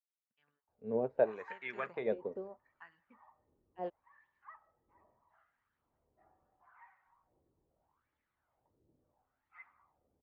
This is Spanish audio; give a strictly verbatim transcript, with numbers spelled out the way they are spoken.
No vas a le igual que yo tú. Respeto al al